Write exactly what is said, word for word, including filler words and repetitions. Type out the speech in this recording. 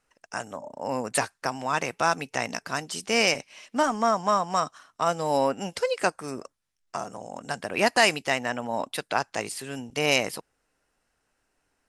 あの、雑貨もあれば、みたいな感じで、まあまあまあまあ、あの、うんとにかく、あの、なんだろう、屋台みたいなのもちょっとあったりするんで、